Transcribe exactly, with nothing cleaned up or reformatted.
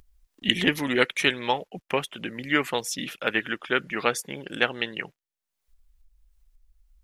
Il évolue actuellement au poste de milieu offensif avec le club du Racing Lermeño.